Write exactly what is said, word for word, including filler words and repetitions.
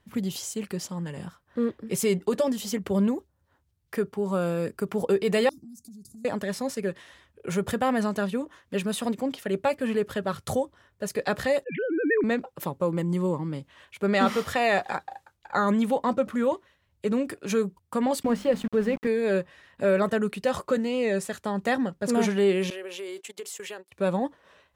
plus difficile que ça en a l'air. Mm. Et c'est autant difficile pour nous que pour, euh, que pour eux. Et d'ailleurs, ce que j'ai trouvé intéressant, c'est que je prépare mes interviews, mais je me suis rendu compte qu'il fallait pas que je les prépare trop, parce qu'après, même, enfin pas au même niveau, hein, mais je me mets à peu près à, à un niveau un peu plus haut, et donc je commence moi aussi à supposer que euh, euh, l'interlocuteur connaît euh, certains termes, parce ouais. que je l'ai, j'ai, j'ai étudié le sujet un petit peu avant,